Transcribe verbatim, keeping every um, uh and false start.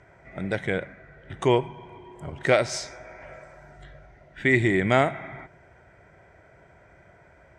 عندك الكوب أو الكأس فيه ماء